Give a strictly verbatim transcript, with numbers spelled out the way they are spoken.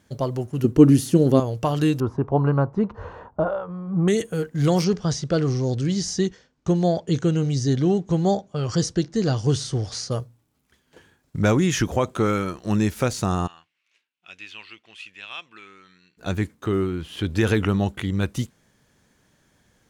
On parle beaucoup de pollution, on va en parler de ces problématiques. Heu, mais, heu, l'enjeu principal aujourd'hui, c'est comment économiser l'eau, comment, heu, respecter la ressource? Bah oui, je crois qu'on est face à, un- à des enjeux considérables euh, avec euh, ce dérèglement climatique